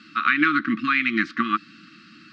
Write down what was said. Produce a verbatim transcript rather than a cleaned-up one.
I know the complaining is gone.